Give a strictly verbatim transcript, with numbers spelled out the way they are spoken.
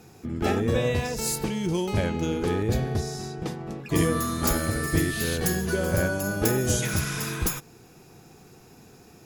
M B S driehonderd. M B S. Immer wieder M B S.